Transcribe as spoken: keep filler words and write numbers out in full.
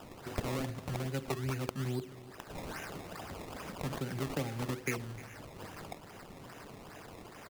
เขาอันนั้นก็เป็นนี่ครับนูดส่วนอันที่สองมันจะเป็น